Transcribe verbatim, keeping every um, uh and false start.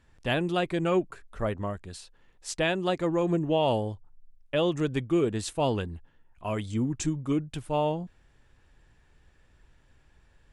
"Stand like an oak," cried Marcus. "Stand like a Roman wall. Eldred the Good is fallen. Are you too good to fall?"